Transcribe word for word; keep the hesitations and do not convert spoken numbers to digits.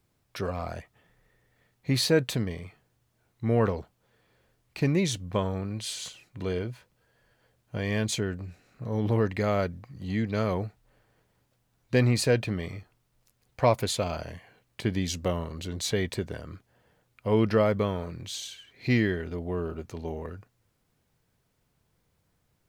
dry. He said to me, "Mortal, can these bones live?" I answered, "O Lord God, you know." Then he said to me, "Prophesy to these bones, and say to them, O dry bones, hear the word of the Lord."